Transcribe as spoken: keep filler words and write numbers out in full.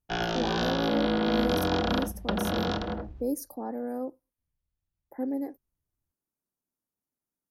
Quattro minus torsi, base quattro, permanent